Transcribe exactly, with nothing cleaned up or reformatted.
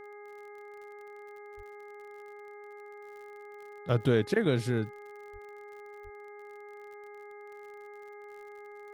呃，对，这个是